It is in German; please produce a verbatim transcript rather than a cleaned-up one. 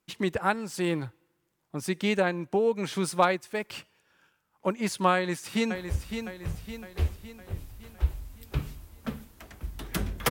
nicht mit ansehen. Und sie geht einen Bogenschuss weit weg. Und Ismael ist hin, ist hin, ist hin, ist hin, ist hin.